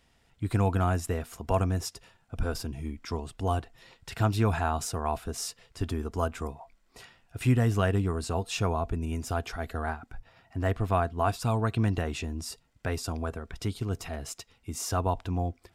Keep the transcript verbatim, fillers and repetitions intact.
You can organise their phlebotomist, a person who draws blood, to come to your house or office to do the blood draw. A few days later, your results show up in the Inside Tracker app, and they provide lifestyle recommendations based on whether a particular test is suboptimal